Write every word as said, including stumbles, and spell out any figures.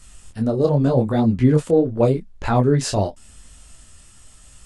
and the little mill ground beautiful white powdery salt.